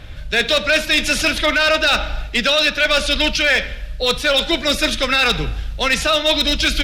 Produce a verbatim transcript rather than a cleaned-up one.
Da je to predstavnica srpskog naroda i da ovdje treba se odlučuje o celokupnom srpskom narodu. Oni samo mogu da učestvuju